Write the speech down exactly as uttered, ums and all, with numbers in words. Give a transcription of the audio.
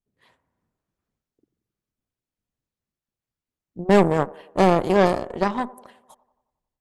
没有没有，呃，一个然后。